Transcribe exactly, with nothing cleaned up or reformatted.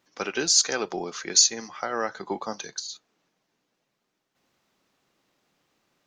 But it is scalable if we assume hierarchical contexts.